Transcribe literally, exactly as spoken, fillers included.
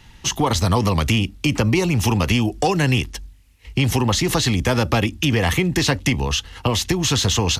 Els quarts de nou del matí i també a l'informatiu Ona Nit. Informació facilitada per Iberagentes Activos, els teus assessors